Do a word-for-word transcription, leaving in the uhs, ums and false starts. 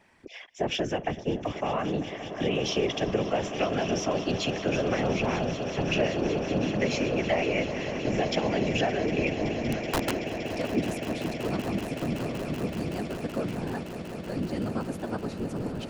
Zawsze za takimi pochwałami kryje się jeszcze druga strona, to są i ci, którzy mają żal, także nigdy się nie daje zaciągnąć w żaden bieg. Chciałbym Was prosić, bo na koniec tego tygodnia, tylko że będzie nowa wystawa poświęcona właśnie